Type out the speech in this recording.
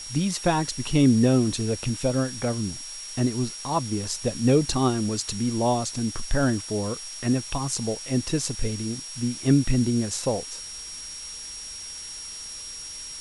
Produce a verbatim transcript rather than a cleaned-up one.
These facts became known to the Confederate government, and it was obvious that no time was to be lost in preparing for, and if possible, anticipating the impending assault.